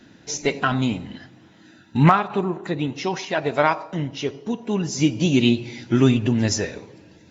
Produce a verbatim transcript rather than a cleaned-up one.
Este amin. Martorul credincioș și adevărat începutul zidirii lui Dumnezeu.